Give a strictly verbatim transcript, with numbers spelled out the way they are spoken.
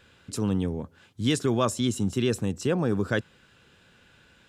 на него. Если у вас есть интересная тема и вы хотите